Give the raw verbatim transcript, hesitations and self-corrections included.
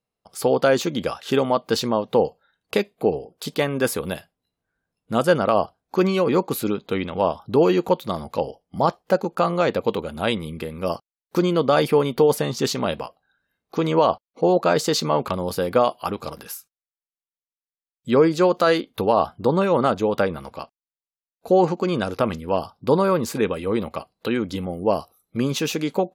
相対主義が広まってしまうと結構危険ですよね。なぜなら国を良くするというのはどういうことなのかを全く考えたことがない人間が国の代表に当選してしまえば、国は崩壊してしまう可能性があるからです。良い状態とはどのような状態なのか、幸福になるためにはどのようにすれば良いのかという疑問は民主主義国